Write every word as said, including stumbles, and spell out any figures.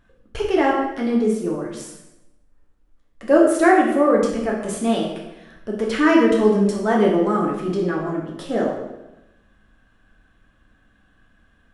Pick it up and it is yours. The goat started forward to pick up the snake, but the tiger told him to let it alone if he did not want to be killed.